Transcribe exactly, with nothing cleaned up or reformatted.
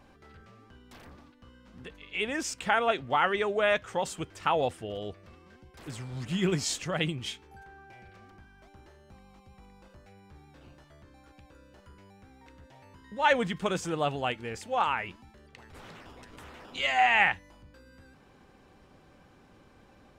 It is kind of like WarioWare crossed with Towerfall. It's really strange. Why would you put us in a level like this? Why? Yeah!